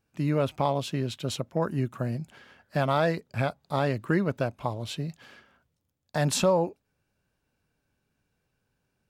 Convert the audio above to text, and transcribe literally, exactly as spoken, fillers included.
The U S policy is to support Ukraine, and I ha- I agree with that policy. And so